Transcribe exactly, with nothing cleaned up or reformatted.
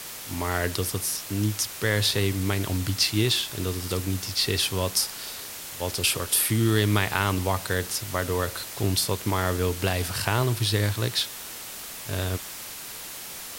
Maar dat het niet per se mijn ambitie is. En dat het ook niet iets is wat, wat een soort vuur in mij aanwakkert. Waardoor ik constant maar wil blijven gaan of iets dergelijks. Uh,